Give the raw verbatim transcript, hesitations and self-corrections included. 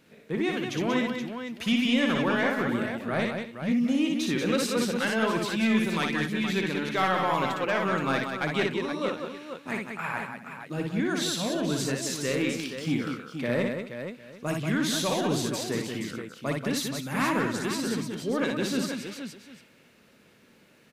Maybe you haven't joined P V N or wherever yet, right? You need to. And listen, listen, I know it's youth and like there's music and there's Garaball and it's whatever and like I get it. Look, like, I, like your soul is at stake here, okay? Like your soul is at stake here. Like this matters. This is important. This is